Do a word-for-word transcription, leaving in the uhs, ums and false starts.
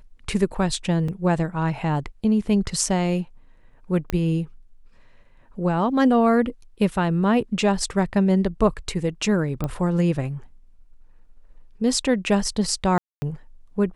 to the question whether I had anything to say would be, "Well, my lord, if I might just recommend a book to the jury before leaving." Mister Justice Darling would